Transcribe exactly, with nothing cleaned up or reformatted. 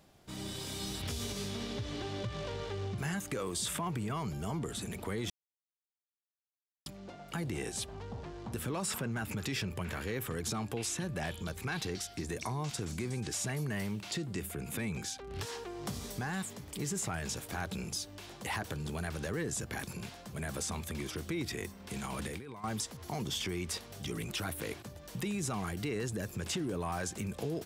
Math goes far beyond numbers and equations. Ideas. The philosopher and mathematician Poincaré, for example, said that mathematics is the art of giving the same name to different things. Math is the science of patterns. It happens whenever there is a pattern, whenever something is repeated in our daily lives, on the street, during traffic. These are ideas that materialize in all